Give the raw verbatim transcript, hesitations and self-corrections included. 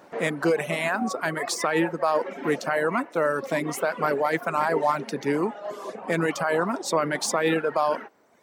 in good hands. I'm excited about retirement. There are things that my wife and I want to do in retirement, so I'm excited about